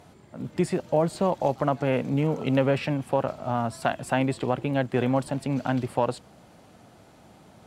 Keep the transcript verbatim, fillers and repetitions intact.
This is also open up a new innovation for uh, sci scientists working at the remote sensing and the forest